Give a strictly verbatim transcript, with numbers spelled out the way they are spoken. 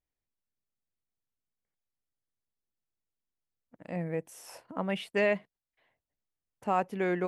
Evet ama işte tatil öyle